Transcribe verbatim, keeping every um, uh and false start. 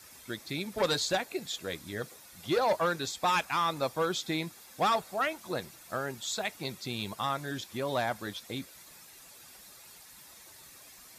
team for the second straight year. Gill earned a spot on the first team, while Franklin earned second team honors. Gill averaged eight